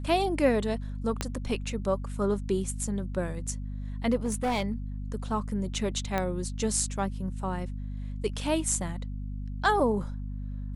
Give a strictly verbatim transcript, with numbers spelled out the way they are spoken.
Kay and Gerda looked at the picture book full of beasts and of birds, and it was then, the clock in the church tower was just striking five, that Kay said, "Oh,